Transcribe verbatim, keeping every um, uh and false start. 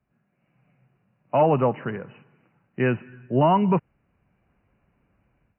All adultery is. Is long before